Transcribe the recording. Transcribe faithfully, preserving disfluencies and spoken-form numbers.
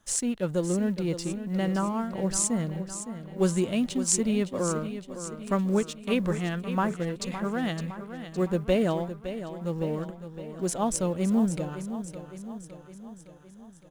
Seat of the lunar deity Nannar or Sin, was the ancient city of Ur, from which Abraham migrated to Haran, where the Baal, the Lord, was also a moon god.